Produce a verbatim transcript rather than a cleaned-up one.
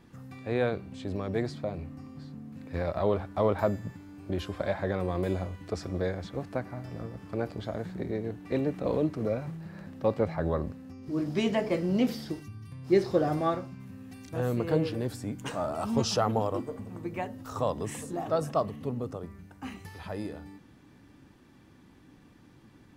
هي she's my biggest fan. هي اول اول حد بيشوف اي حاجه انا بعملها ويتصل بيا، شفتك على قناه مش عارف ايه، ايه اللي انت قلته ده؟ تقعد تضحك برضه. والبيضه كان نفسه يدخل عماره. انا ما كانش نفسي اخش عماره بجد خالص. كنت عايز اطلع دكتور بيطري الحقيقه.